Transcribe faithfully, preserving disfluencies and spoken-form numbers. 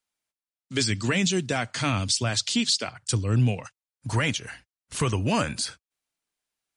Visit Grainger.com slash keepstock to learn more. Grainger, for the ones